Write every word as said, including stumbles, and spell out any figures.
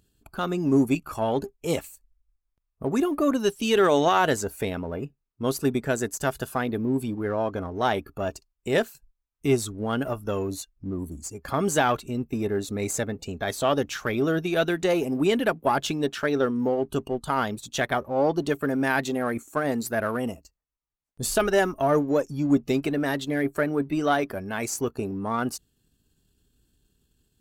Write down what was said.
upcoming movie called If. Well, we don't go to the theater a lot as a family, mostly because it's tough to find a movie we're all going to like, but If is one of those movies. It comes out in theaters May seventeenth. I saw the trailer the other day, and we ended up watching the trailer multiple times to check out all the different imaginary friends that are in it. Some of them are what you would think an imaginary friend would be like, a nice-looking monster